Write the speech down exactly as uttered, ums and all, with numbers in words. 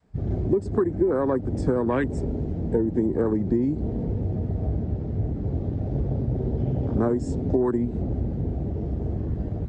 Looks pretty good. I like the tail lights, everything L E D. Nice, sporty.